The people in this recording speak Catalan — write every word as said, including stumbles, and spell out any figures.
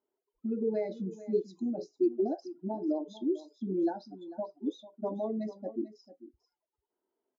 Produeix uns fruits comestibles molt dolços, similars als cocos, però molt més petits.